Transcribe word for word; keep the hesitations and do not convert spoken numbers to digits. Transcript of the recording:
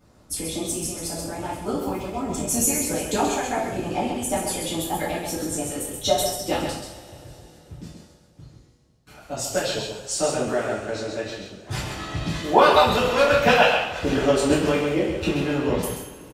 Restrictions using your subsequent life will void your warranty. So seriously, don't try replicating any of these demonstrations under any circumstances. Just don't. A special Southern Ground presentation. Welcome to Plymouth Canal! With your host, Nick Blakely here. Can you do the roll?